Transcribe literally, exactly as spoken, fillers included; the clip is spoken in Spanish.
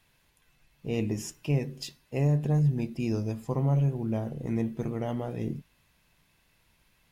El sketch era transmitido de forma regular en el programa de